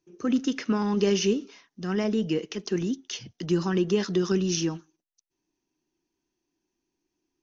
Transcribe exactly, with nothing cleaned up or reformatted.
Politiquement engagé dans la Ligue catholique durant les guerres de religion.